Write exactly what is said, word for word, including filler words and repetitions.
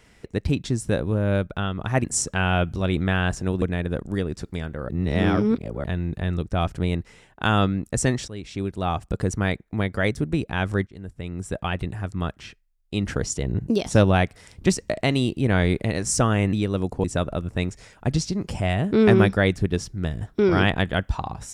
The teachers that were, um, I had uh, bloody maths and all the coordinator that really took me under an hour mm-hmm. and, and looked after me. And um, essentially she would laugh because my, my grades would be average in the things that I didn't have much interest in. Yes. So like just any, you know, science, year level course, other, other things. I just didn't care mm. and my grades were just meh, mm. right? I'd, I'd pass.